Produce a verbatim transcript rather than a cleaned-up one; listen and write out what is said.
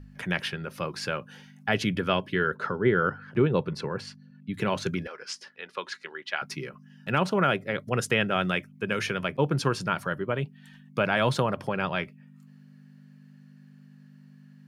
connection to folks. So as you develop your career doing open source, you can also be noticed and folks can reach out to you. And I also want to like, I want to stand on like the notion of like open source is not for everybody, but I also want to point out like